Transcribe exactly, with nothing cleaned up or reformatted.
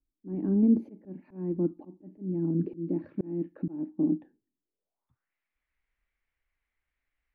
Mae angen sicrhau fod popeth yn iawn cyn dechrau'r cyfarfod.